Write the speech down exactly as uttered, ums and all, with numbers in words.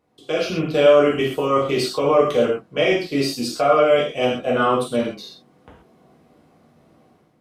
Fashion theory before his coworker made his discovery and announcement.